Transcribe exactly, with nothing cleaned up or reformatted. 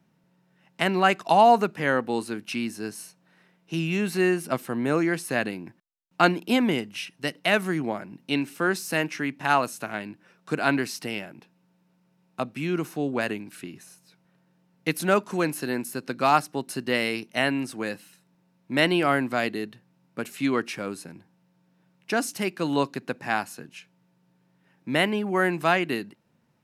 And like all the parables of Jesus, he uses a familiar setting, an image that everyone in first century Palestine could understand: a beautiful wedding feast. It's no coincidence that the gospel today ends with, "Many are invited, but few are chosen." Just take a look at the passage. Many were invited